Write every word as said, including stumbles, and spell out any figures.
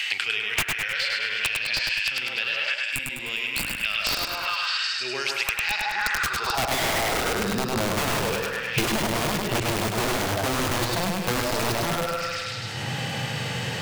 including Richard Harris, Raymond Jennings, Tony Bennett, Andy Williams, and Donna Summer. The worst that could happen is a